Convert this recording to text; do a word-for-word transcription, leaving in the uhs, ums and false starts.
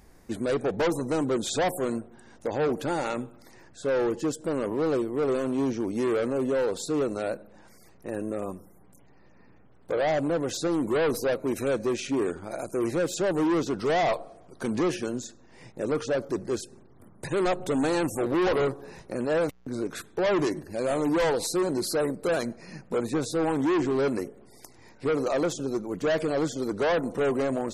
He's made for both of them been suffering the whole time. So it's just been a really, really unusual year. I know y'all are seeing that. And um, but I have never seen growth like we've had this year. I think we've had several years of drought conditions. It looks like the, this pent-up demand for water, and everything is exploding. And I know y'all are seeing the same thing, but it's just so unusual, isn't it? Here, I listened to the, Jackie and I listened to the garden program on